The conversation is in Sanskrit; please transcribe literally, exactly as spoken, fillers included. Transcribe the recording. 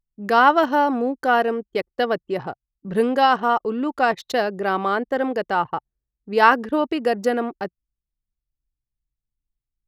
गावः मूकारं त्यक्तवत्यः, भृङ्गाः उल्लूकाश्च ग्रामान्तरं गताः, व्याघ्रोपि गर्जनम् अकरोत्।